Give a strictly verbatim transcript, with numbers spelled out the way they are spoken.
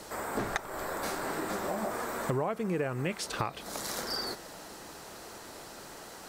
Arriving at our next hut,